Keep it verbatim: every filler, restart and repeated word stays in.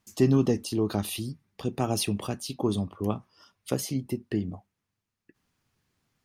Sténodactylographie, préparation pratique aux emplois, facilité de paiement.